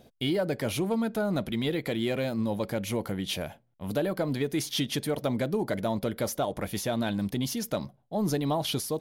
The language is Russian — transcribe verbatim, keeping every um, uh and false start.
И я докажу вам это на примере карьеры Новака Джоковича. В далеком две тысячи четвёртом году, когда он только стал профессиональным теннисистом, он занимал шестьсот